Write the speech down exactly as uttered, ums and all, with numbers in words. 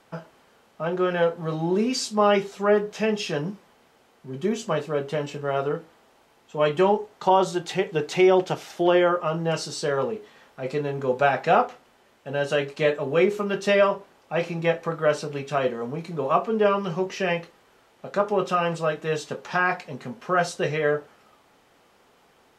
I'm going to release my thread tension, reduce my thread tension rather, so I don't cause the, ta the tail to flare unnecessarily. I can then go back up, and as I get away from the tail, I can get progressively tighter. And we can go up and down the hook shank a couple of times like this to pack and compress the hair